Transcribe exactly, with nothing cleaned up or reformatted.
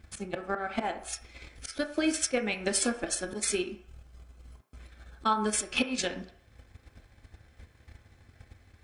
over our heads, swiftly skimming the surface of the sea. On this occasion,